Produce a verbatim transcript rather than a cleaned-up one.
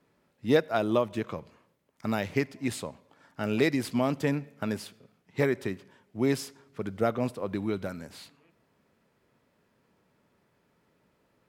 Yet I love Jacob, and I hate Esau, and laid his mountain and his heritage waste for the dragons of the wilderness.